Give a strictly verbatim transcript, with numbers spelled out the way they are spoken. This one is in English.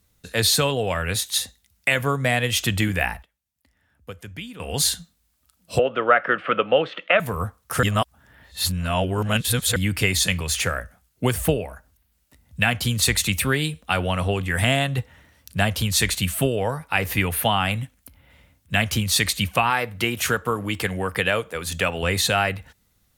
as solo artists ever managed to do that. But the Beatles hold the record for the most ever U K singles chart with four. nineteen sixty-three, I Want to Hold Your Hand. nineteen sixty-four, I Feel Fine. nineteen sixty-five, Day Tripper, We Can Work It Out. That was a double A side.